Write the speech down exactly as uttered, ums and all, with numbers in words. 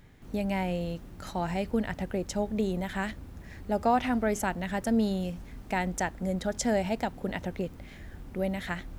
ยังไงขอให้คุณอัธกฤษโชคดีนะคะแล้วก็ทางบริษัทนะคะจะมีการจัดเงินชดเชยให้กับคุณอัธกฤษด้วยนะคะ